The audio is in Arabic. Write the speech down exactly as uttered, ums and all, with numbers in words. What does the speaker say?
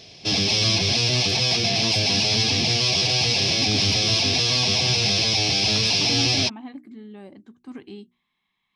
عملها لك ال- الدكتور ايه؟